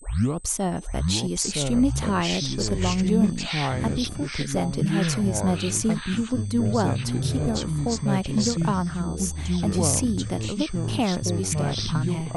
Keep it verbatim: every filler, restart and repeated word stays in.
You observe that she is extremely tired with a long journey, and before presenting her to His Majesty, you would do well to keep her a fortnight in your own house, and to see that a little care is bestowed upon her.